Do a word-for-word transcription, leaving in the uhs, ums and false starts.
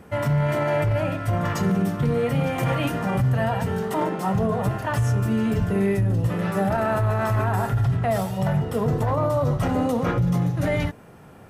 De querer encontrar um amor pra assumir teu lugar. É muito pouco. Vem